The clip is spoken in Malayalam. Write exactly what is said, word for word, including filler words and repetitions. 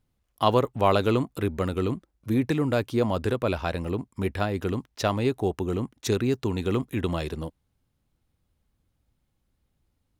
അവർ വളകളും റിബ്ബണുകളും വീട്ടിലുണ്ടാക്കിയ മധുരപലഹാരങ്ങളും മിഠായികളും ചമയക്കോപ്പുകളും ചെറിയ തുണികളും ഇടുമായിരുന്നു.